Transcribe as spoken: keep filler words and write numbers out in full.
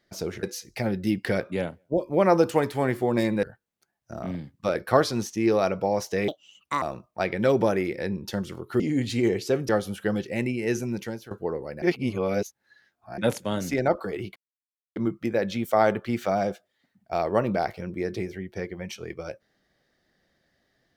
So it's kind of a deep cut. Yeah. One other twenty twenty-four name there. Um, mm. But Carson Steele out of Ball State, um, like a nobody in terms of recruit. Huge year, seventy yards from scrimmage, and he is in the transfer portal right now. He was. That's fun. See an upgrade. He could be that G five to P five uh, running back and be a day three pick eventually. But